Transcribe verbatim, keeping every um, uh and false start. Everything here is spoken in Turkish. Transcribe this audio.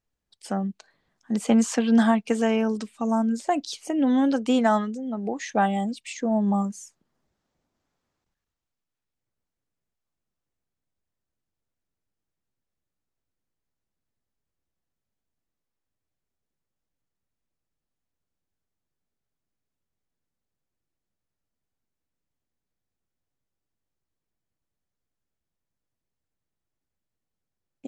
yaptın. Hani senin sırrın herkese yayıldı falan desen kimsenin umurunda değil, anladın mı? Boş ver yani, hiçbir şey olmaz.